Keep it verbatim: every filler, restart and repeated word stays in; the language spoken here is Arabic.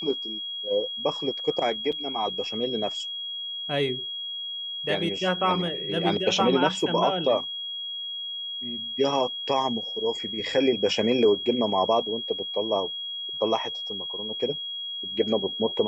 بخلط ال- بخلط قطع الجبنه مع البشاميل نفسه. ايوه، ده يعني بيديها مش طعم، يعني ده يعني بيديها طعم البشاميل نفسه احسن بقى ولا بقطع، ايه؟ بيديها طعم خرافي، بيخلي البشاميل والجبنه مع بعض، وانت بتطلع بتطلع حته المكرونه كده، الجبنه بتمط